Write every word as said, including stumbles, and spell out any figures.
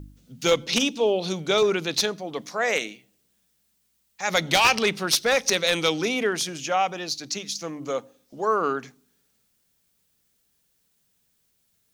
the people who go to the temple to pray have a godly perspective, and the leaders whose job it is to teach them the word